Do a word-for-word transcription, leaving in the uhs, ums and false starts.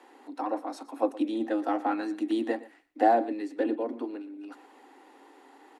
وتتعرف على ثقافات جديدة وتتعرف على ناس جديدة. ده بالنسبة لي برضو من